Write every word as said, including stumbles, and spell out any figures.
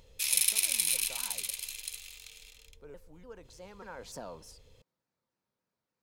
and some even died. But if we would examine ourselves,